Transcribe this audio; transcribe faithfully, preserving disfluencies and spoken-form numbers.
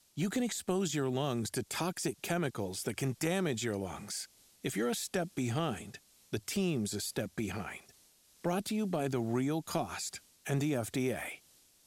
you can expose your lungs to toxic chemicals that can damage your lungs. If you're a step behind, the team's a step behind. Brought to you by The Real Cost and the F D A.